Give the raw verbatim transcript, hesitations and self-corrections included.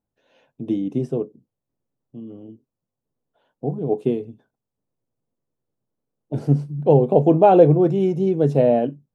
ดีที่สุดอืมโอ้ยโอเคโอ้ขอบคุณมากเลยคุณอุ้ยที่ที่มาแชร์